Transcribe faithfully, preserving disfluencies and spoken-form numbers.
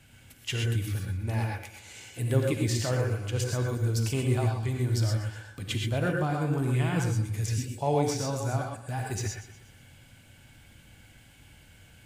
jerky for the neck. And don't get me started on just how good those candy jalapenos are, but you better buy them when he has them because he always sells out. That is